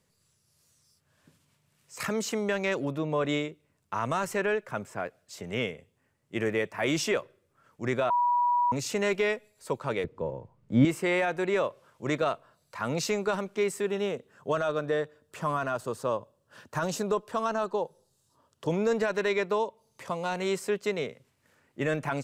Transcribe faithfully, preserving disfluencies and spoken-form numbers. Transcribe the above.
삼십 명의 우두머리 아마새를 감싸시니 이르되 다윗이여 우리가 당신에게 속하겠고 이 세 아들이여 우리가 당신과 함께 있으리니 원하건대 평안하소서. 당신도 평안하고 돕는 자들에게도 평안이 있을지니 이는 당신